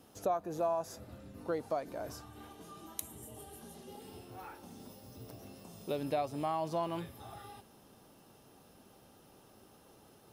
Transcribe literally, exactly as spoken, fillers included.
Stock exhaust, great bike, guys. eleven thousand miles on them.